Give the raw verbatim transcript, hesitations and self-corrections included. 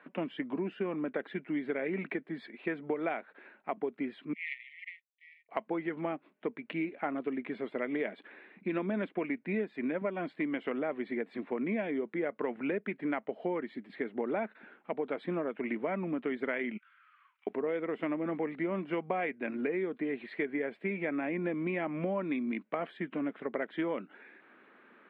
των συγκρούσεων μεταξύ του Ισραήλ και της Χεσμπολάχ από τις απόγευμα τοπική Ανατολικής Αυστραλίας. Οι Ηνωμένες Πολιτείες συνέβαλαν στη μεσολάβηση για τη συμφωνία, η οποία προβλέπει την αποχώρηση της Χεσμπολάχ από τα σύνορα του Λιβάνου με το Ισραήλ. Ο πρόεδρος των ΗΠΑ, Τζο Μπάιντεν, λέει ότι έχει σχεδιαστεί για να είναι μία μόνιμη πάυση των εχθροπραξιών.